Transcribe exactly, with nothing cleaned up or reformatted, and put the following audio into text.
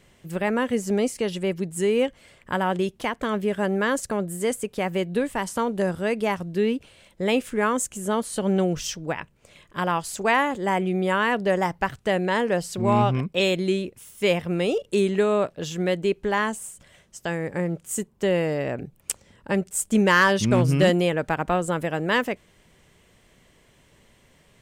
Vraiment résumer ce que je vais vous dire. Alors, les quatre environnements, ce qu'on disait, c'est qu'il y avait deux façons de regarder l'influence qu'ils ont sur nos choix. Alors, soit la lumière de l'appartement le soir, mm-hmm. elle est fermée. Et là, je me déplace. C'est un, un petit, euh, une petite image qu'on mm-hmm. se donnait là, par rapport aux environnements. Fait